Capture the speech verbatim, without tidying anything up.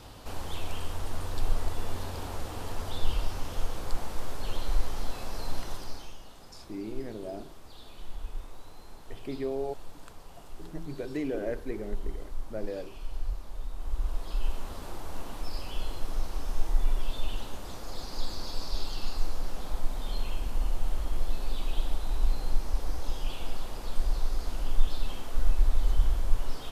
Sí, ¿verdad? Es que yo... Dilo, explícame, explícame. Dale, dale.